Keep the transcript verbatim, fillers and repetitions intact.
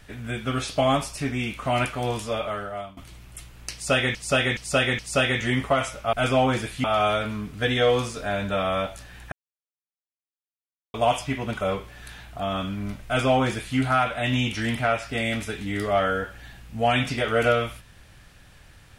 the, the response to the Chronicles uh, or um, Sega Sega Sega Sega Dream Quest. Uh, as always, a few um, videos and uh, lots of people think about. Um, as always, if you have any Dreamcast games that you are wanting to get rid of,